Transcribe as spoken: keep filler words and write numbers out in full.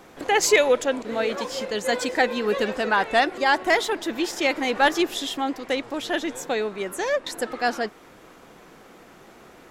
Też się uczą. Moje dzieci się też zaciekawiły tym tematem. Ja też oczywiście jak najbardziej przyszłam tutaj poszerzyć swoją wiedzę. Chcę pokazać